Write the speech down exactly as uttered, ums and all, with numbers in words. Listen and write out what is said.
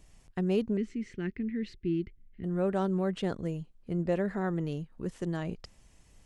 I made Missy slacken her speed and rode on more gently, in better harmony with the night.